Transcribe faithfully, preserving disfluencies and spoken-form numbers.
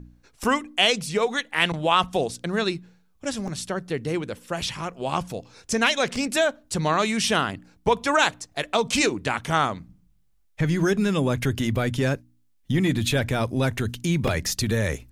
Fruit, eggs, yogurt, and waffles. And really, who doesn't want to start their day with a fresh, hot waffle? Tonight, La Quinta, tomorrow you shine. Book direct at L Q dot com. Have you ridden an electric e-bike yet? You need to check out Electric E-Bikes today.